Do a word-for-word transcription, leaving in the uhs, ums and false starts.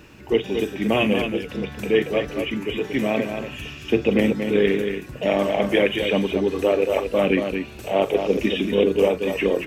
in queste settimane, nelle ultime tre, quattro, cinque settimane, certamente a, a viaggi siamo dovuti dare a pari per tantissime ore durante i giorni.